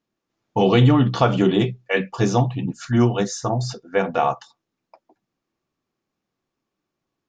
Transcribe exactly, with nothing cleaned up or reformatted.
Aux rayons ultraviolets, elle présente une fluorescence verdâtre.